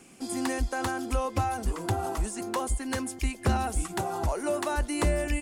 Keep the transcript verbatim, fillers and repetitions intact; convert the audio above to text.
Continental and global, global. Music busting them speakers, speakers all over the area.